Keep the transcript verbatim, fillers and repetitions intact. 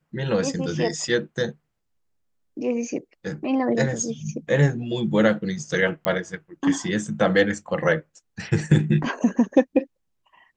diecisiete. mil novecientos diecisiete. diecisiete. Eh, Eres, mil novecientos diecisiete. eres muy buena con historia al parecer, porque sí, este también es correcto.